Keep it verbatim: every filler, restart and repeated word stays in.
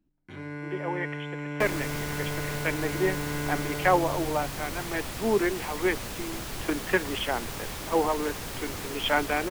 ئەوەیە کشتەکە نەگرێت کشتەکە نەگرێت ئەمریکا و ئەو وڵاتانە مەجبورن هەڵوێستی تونتر نیشان بدەن ئەو هەڵوێستی تونتر نیشاندانە